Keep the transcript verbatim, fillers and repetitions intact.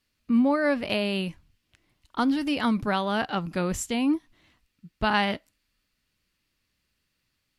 more of a under the umbrella of ghosting, but